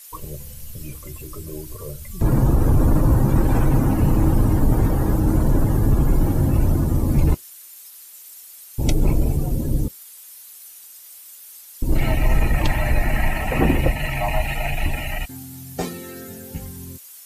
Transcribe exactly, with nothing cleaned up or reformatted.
Дискотека до утра.